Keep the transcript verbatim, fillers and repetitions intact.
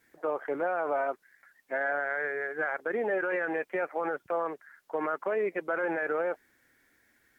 داخله و رهبری نیروهای امنیتی افغانستان کمک‌هایی که برای نیروهای